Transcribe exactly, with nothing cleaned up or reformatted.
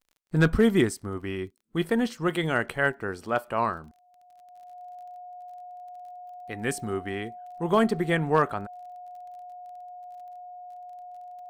In the previous movie, we finished rigging our character's left arm. In this movie, we're going to begin work on the